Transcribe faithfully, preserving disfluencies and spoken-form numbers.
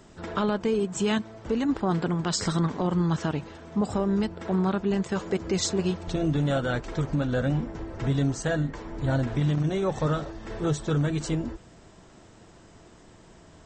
Alada Ediyan Bilim Fondu'nun başlığının orunmasarı Muhammed Umar bilen söhbetleşligi. Tüm dünyadaki Türkmenlerin bilimsel yani bilimini yukarı östürmek için